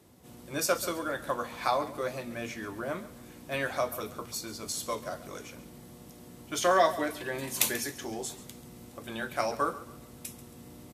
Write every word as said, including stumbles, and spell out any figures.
In this episode we're going to cover how to go ahead and measure your rim and your hub for the purposes of spoke calculation. To start off with, you're going to need some basic tools, a vernier caliper,